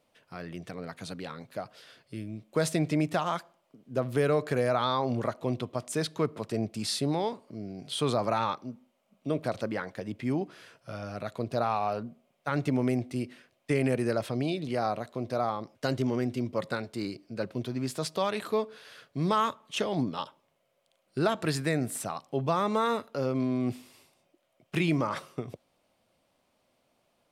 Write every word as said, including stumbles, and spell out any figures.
all'interno della Casa Bianca. In questa intimità davvero creerà un racconto pazzesco e potentissimo. Sosa avrà non carta bianca di più, eh, racconterà tanti momenti teneri della famiglia, racconterà tanti momenti importanti dal punto di vista storico, ma c'è un ma. La presidenza Obama, um, prima